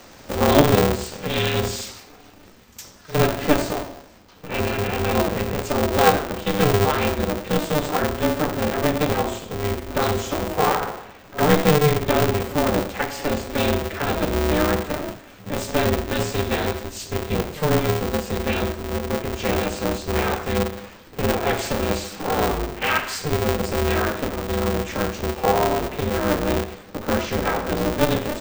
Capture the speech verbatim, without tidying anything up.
Romans is an epistle. And I don't think it's a letter. Keep in mind that epistles are different than everything else we've done so far. Everything we've done before, the text has been kind of a narrative. It's been this event, it's speaking through to this event, the book of Genesis, Matthew, you know, Exodus, um, Acts, even as a narrative of you know, the church and Paul and Peter, and then, of course, you have the Leviticus.